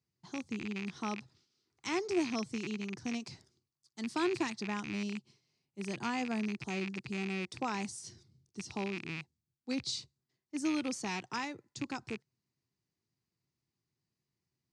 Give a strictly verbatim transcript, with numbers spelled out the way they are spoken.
Healthy Eating Hub and the Healthy Eating Clinic. And fun fact about me is that I have only played the piano twice this whole year, which is a little sad. I took up the